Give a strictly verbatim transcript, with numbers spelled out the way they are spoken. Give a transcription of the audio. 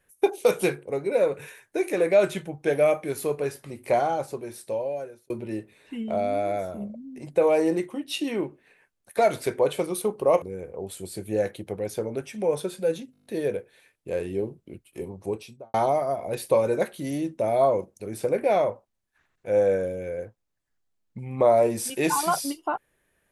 fazer programa. Então que é legal, tipo, pegar uma pessoa para explicar sobre a história, sobre Sim, a. sim. Então aí ele curtiu. Claro que você pode fazer o seu próprio, né? Ou se você vier aqui para Barcelona, eu te mostro a cidade inteira. E aí eu, eu, eu vou te dar a a história daqui e tal. Então isso é legal. É, Mas Me fala, me esses. fala.